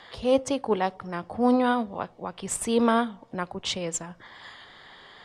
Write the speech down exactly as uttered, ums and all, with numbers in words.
keti, kula na kunywa, wakisima na kucheza.